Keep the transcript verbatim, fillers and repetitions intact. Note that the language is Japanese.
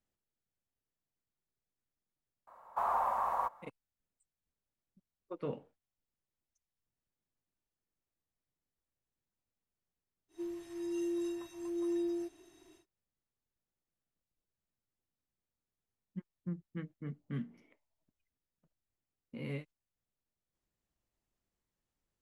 え、こと。うん、うん、うん、うん。え